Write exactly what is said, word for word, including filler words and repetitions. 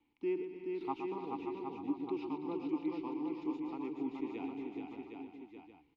শাসনামলে গুপ্ত সাম্রাজ্যটি সর্বোচ্চ স্থানে পৌঁছে যায়।